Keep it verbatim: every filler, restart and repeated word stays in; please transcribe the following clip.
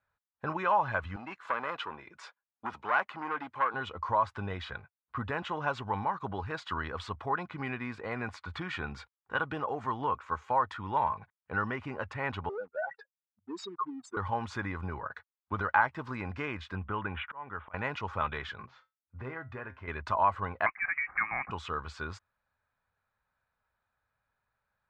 And we all have unique financial needs. With Black community partners across the nation, Prudential has a remarkable history of supporting communities and institutions that have been overlooked for far too long and are making a tangible impact. This includes their home city of Newark, where they're actively engaged in building stronger financial foundations. They are dedicated to offering financial services